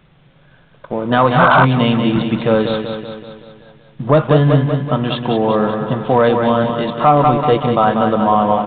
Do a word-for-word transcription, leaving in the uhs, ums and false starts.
Or now we have to rename these because weapon underscore M four A one is probably taken by another model.